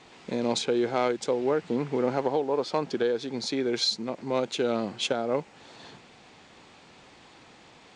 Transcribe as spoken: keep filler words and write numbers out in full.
and I'll show you how it's all working. We don't have a whole lot of sun today. As you can see, there's not much uh, shadow.